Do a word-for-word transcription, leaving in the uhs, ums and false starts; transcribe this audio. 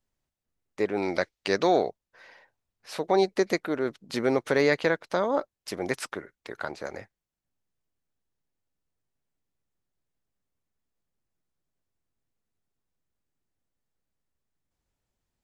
てるんだけど、そこに出てくる自分のプレイヤーキャラクターは自分で作るっていう感じだね。